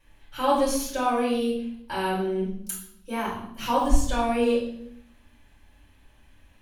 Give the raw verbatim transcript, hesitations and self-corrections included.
how the story, um, yeah, how the story